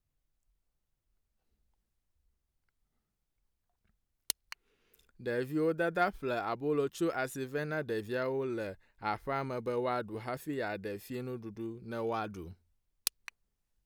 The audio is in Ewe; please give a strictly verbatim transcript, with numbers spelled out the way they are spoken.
Ɖeviwo dada ƒle abolo tso asi vɛ na ɖeviawo le aƒea me be woaɖu hafi yeaɖe fiẽnuɖuɖu ne woaɖu.